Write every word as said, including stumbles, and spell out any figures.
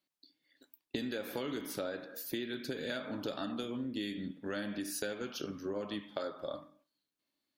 In der Folgezeit fehdete er unter anderem gegen Randy Savage und Roddy Piper.